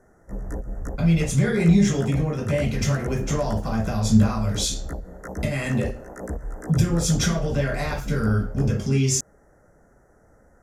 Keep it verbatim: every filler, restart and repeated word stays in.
I mean, it's very unusual if you go to the bank and try to withdraw five thousand dollars. And there was some trouble there after with the police.